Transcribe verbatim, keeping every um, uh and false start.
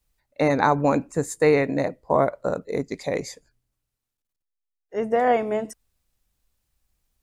And I want to stay in that part of education. Is there a mentor